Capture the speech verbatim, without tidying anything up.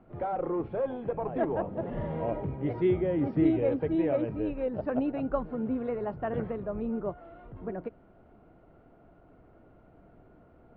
Carrusel Deportivo. Oh, y sigue y sigue, sigue efectivamente. Sigue, sigue el sonido inconfundible de las tardes del domingo. Bueno, que...